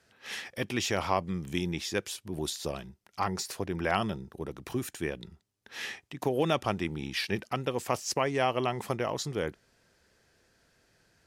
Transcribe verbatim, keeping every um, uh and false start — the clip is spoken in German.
Etliche haben wenig Selbstbewusstsein, Angst vor dem Lernen oder geprüft werden. Die Corona-Pandemie schnitt andere fast zwei Jahre lang von der Außenwelt.